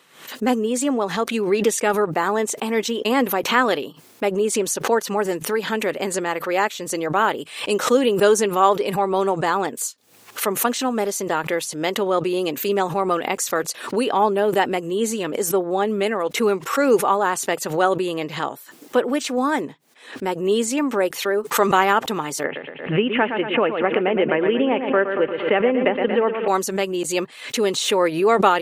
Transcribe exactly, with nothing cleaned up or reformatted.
Magnesium will help you rediscover balance, energy, and vitality. Magnesium supports more than three hundred enzymatic reactions in your body, including those involved in hormonal balance. From functional medicine doctors to mental well-being and female hormone experts, we all know that magnesium is the one mineral to improve all aspects of well-being and health. But which one? Magnesium Breakthrough from Bioptimizer, the trusted choice recommended by leading experts with seven best-absorbed forms of magnesium to ensure your body